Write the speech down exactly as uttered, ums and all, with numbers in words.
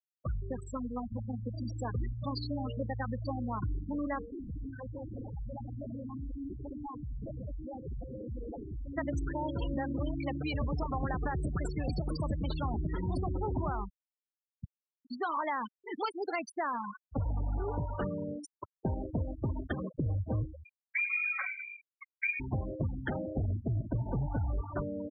Faire semblant pour qu'on fait tout ça. Franchement, je vais t'accorder pour moi. On est là. Ça exprès, l'amour, la pluie et le beau temps dans la face, c'est précieux, et surtout sans être méchant. On s'en fout quoi. Genre là, moi je voudrais que ça.